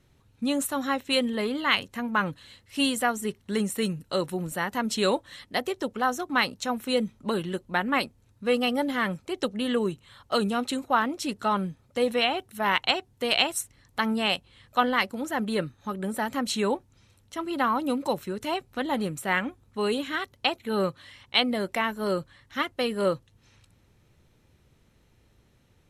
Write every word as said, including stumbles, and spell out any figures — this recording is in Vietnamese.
Nhưng sau hai phiên lấy lại thăng bằng khi giao dịch lình xình ở vùng giá tham chiếu đã tiếp tục lao dốc mạnh trong phiên bởi lực bán mạnh. Về ngành ngân hàng tiếp tục đi lùi, ở nhóm chứng khoán chỉ còn tê vê ét và ép tê ét tăng nhẹ, còn lại cũng giảm điểm hoặc đứng giá tham chiếu. Trong khi đó, nhóm cổ phiếu thép vẫn là điểm sáng với hát ét giê, en ca giê, hát pê giê.